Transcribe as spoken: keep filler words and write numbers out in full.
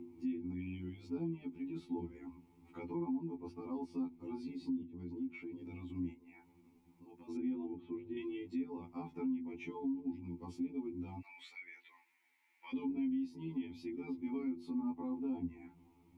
Отдельное издание предисловием, в котором он бы постарался разъяснить возникшее недоразумение. Но по зрелом обсуждении дела автор не почел нужным последовать данному совету. Подобные объяснения всегда сбиваются на оправдание.